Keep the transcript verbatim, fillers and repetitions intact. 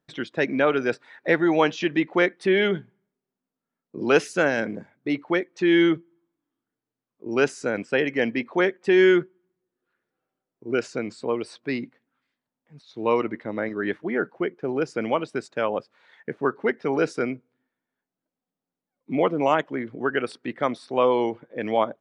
Take note of this. Everyone should be quick to listen. Be quick to listen. Say it again. Be quick to listen, slow to speak, and slow to become angry. If we are quick to listen, what does this tell us? If we're quick to listen, more than likely we're going to become slow in what?